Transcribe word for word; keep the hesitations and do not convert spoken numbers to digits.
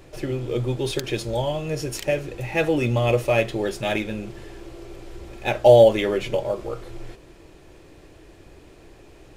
through a Google search as long as it's hev heavily modified to where it's not even at all the original artwork.